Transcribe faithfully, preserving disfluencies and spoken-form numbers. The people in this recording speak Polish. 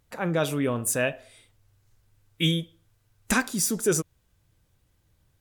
angażujące i taki sukces